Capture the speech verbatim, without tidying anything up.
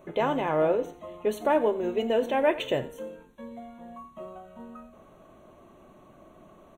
down arrows, your sprite will move in those directions.